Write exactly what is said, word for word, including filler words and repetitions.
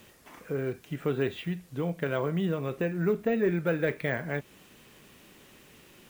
euh, qui faisait suite donc à la remise en hôtel. L'hôtel et le baldaquin. Hein.